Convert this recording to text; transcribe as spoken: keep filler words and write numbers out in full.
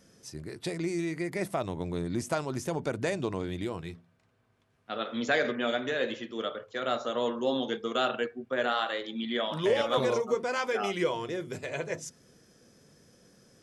Sì, cioè, li, che, che fanno con quelli? Li stiamo, li stiamo perdendo nove milioni? Allora, mi sa che dobbiamo cambiare dicitura, perché ora sarò l'uomo che dovrà recuperare i milioni. L'uomo che recuperava i milioni, è vero. Adesso...